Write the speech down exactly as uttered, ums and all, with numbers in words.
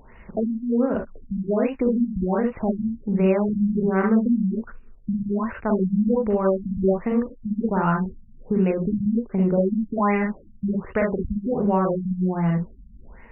As you look, white baby boys head there in the arm of the book, walks on the little boy walking the God, who made the book and go to the fire, and spread the secret water of the land.